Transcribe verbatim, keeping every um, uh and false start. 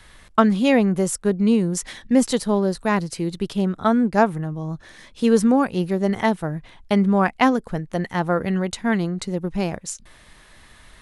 On hearing this good news, Mister Toller's gratitude became ungovernable. He was more eager than ever, and more eloquent than ever in returning to the repairs.